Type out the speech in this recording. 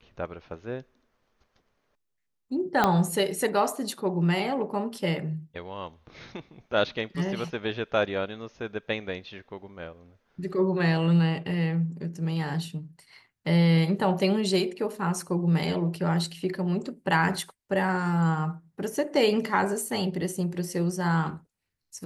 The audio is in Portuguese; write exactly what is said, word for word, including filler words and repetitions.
que dá pra fazer? Então, você gosta de cogumelo? Como que é? Eu amo. Acho que é impossível É, ser vegetariano e não ser dependente de cogumelo, né? de cogumelo, né? É, eu também acho. É, então, tem um jeito que eu faço cogumelo que eu acho que fica muito prático para para você ter em casa sempre, assim, para você usar.